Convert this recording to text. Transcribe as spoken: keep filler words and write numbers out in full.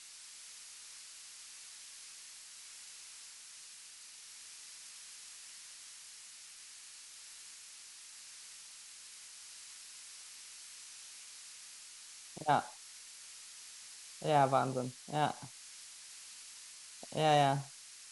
Ja. Ja, Wahnsinn. Ja. Ja, ja.